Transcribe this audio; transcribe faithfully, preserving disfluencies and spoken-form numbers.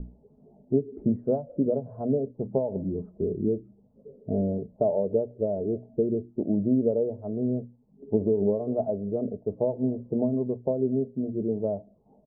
یک پیشرفتی برای همه اتفاق بیفته، یک سعادت و یک سیر سعودی برای همه بزرگواران و عزیزان اتفاق میفته. ما این رو به فال نیک میگیریم و